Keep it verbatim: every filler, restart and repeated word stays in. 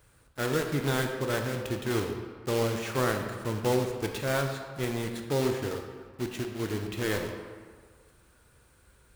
I recognized what I had to do, though I shrank from both the task and the exposure which it would entail.